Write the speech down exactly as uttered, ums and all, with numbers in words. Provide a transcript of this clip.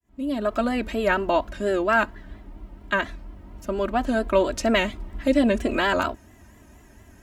นี่ไงเราก็เลยพยายามบอกเธอว่าอ่ะสมมติว่าเธอโกรธใช่ไหมให้เธอนึกถึงหน้าเรา